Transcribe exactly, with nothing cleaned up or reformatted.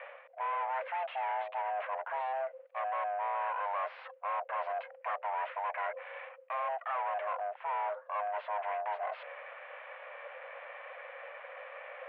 Uh, with three cheers given for the crew, and then more or less uh, present got the rest for liquor, and I went home full on the soldering business.